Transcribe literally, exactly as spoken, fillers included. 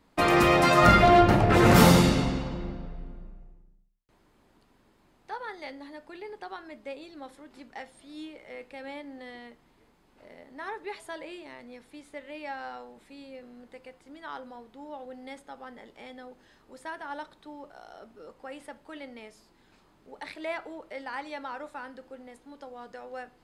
طبعا لان احنا كلنا طبعا متضايقين، المفروض يبقى في كمان نعرف بيحصل ايه، يعني في سريه وفي متكتمين على الموضوع، والناس طبعا قلقانه، وسعد علاقته كويسه بكل الناس، واخلاقه العاليه معروفه عند كل الناس، متواضع